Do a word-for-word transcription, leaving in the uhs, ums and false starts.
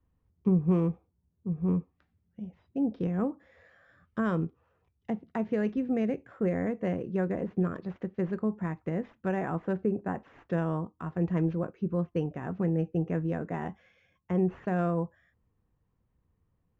Mhm. Mhm. Nice. Thank you. Um, I I feel like you've made it clear that yoga is not just a physical practice, but I also think that's still oftentimes what people think of when they think of yoga. And so